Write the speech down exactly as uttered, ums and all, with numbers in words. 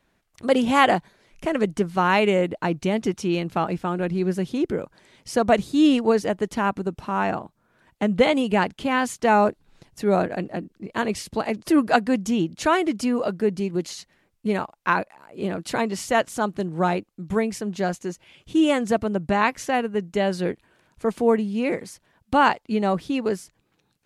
But he had a kind of a divided identity, and he found out he was a Hebrew. So, but he was at the top of the pile. And then he got cast out through a, a, a unexplained, through a good deed, trying to do a good deed, which, you know, I, you know, trying to set something right, bring some justice. He ends up on the backside of the desert for forty years. But, you know, he was